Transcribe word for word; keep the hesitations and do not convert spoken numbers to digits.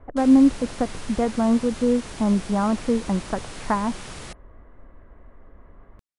Redmond accepts dead languages and geometry and such trash.